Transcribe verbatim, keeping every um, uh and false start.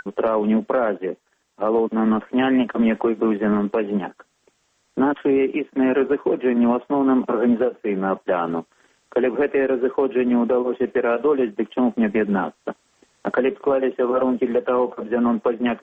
у траўні ў Празе галоўным натхняльнікам якой быў Зенон Пазняк. Нашыя існыя разыходжанні ў асноўным арганізацыйнага пляну. Калі б гэтыя разыходжанні ўдалося пераадолець, дык чаму б не аб'яднацца? А калі б склаліся варункі для таго, каб Зенон Пазняк